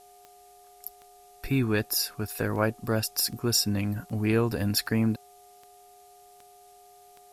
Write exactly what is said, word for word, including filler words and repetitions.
Peewits, with their white breasts glistening, wheeled and screamed.